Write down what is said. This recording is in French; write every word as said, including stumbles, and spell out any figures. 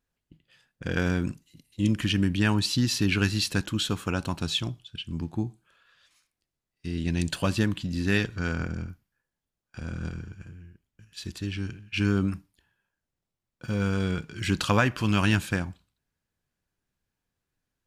Euh, une que j'aimais bien aussi, c'est Je résiste à tout sauf à la tentation. Ça, j'aime beaucoup. Et il y en a une troisième qui disait, euh, euh, c'était je, je, euh, je travaille pour ne rien faire.